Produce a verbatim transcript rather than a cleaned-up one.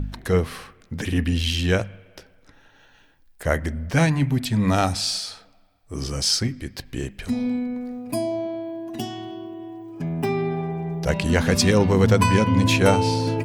веков дребезжат, когда-нибудь и нас засыпет пепел. Так я хотел бы в этот бедный час